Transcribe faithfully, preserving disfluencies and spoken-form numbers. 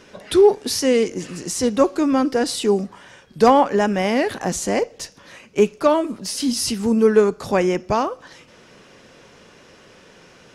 toutes ces, ces documentations dans la mer à Sète, et quand, si, si vous ne le croyez pas,